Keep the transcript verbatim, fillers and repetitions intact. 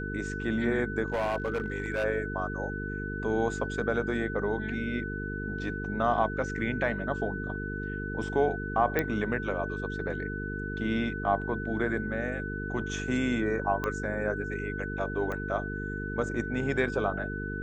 इसके लिए देखो, आप अगर मेरी राय मानो तो सबसे पहले तो ये करो हम्म। कि जितना आपका स्क्रीन टाइम है ना फोन का, उसको आप एक लिमिट लगा दो सबसे पहले, कि आपको पूरे दिन में कुछ ही ये आवर्स हैं, या जैसे एक घंटा दो घंटा, बस इतनी ही देर चलाना है।